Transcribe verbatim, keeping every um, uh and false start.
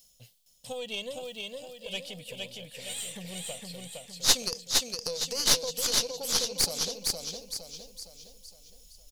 Poirier'in Poirier'in rakibi kim? Rakibi kim? Bunu tartış. Bunu tartış. Şimdi şimdi değişik opsiyonları konuşalım seninle.